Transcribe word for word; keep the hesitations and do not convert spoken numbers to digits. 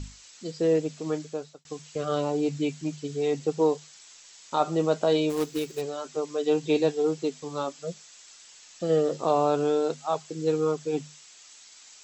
जैसे रिकमेंड कर सकूँ कि हाँ ये देखनी चाहिए, देखो आपने बताई वो देख लेना, तो मैं जरूर ट्रेलर जरूर देखूंगा आपका। अ, और आपके लिए मैं